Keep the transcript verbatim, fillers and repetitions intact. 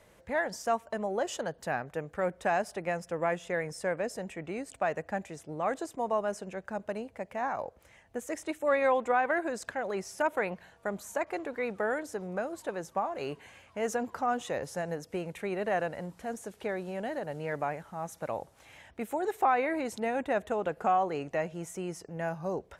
Parents' self-immolation attempt in protest against a ride-sharing service introduced by the country's largest mobile messenger company, Kakao. The sixty-four-year-old driver, who's currently suffering from second-degree burns in most of his body, is unconscious and is being treated at an intensive care unit at a nearby hospital. Before the fire, he's known to have told a colleague that he sees no hope.